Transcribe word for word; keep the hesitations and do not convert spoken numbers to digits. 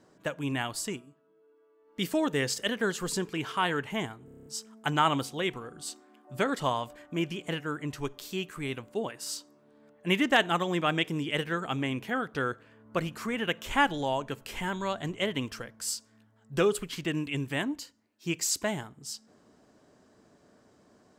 that we now see. Before this, editors were simply hired hands, anonymous laborers. Vertov made the editor into a key creative voice. And he did that not only by making the editor a main character, but he created a catalog of camera and editing tricks. Those which he didn't invent, he expands.